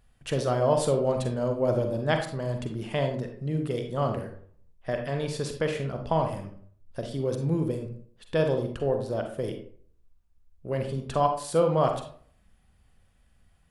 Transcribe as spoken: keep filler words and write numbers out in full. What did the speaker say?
which as I also want to know whether the next man to be hanged at Newgate yonder had any suspicion upon him that he was moving steadily towards that fate, when he talked so much